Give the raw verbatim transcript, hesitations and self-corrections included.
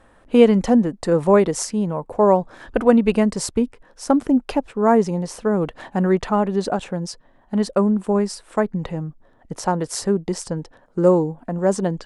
He had intended to avoid a scene or quarrel, but when he began to speak, something kept rising in his throat and retarded his utterance, and his own voice frightened him. It sounded so distant, low, and resonant.